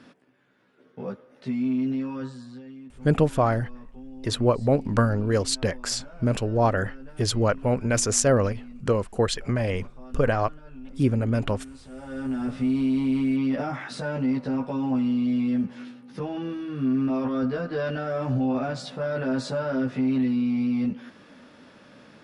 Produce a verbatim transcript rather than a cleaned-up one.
Mental fire is what won't burn real sticks. Mental water is what won't necessarily, though of course it may, put out even a mental f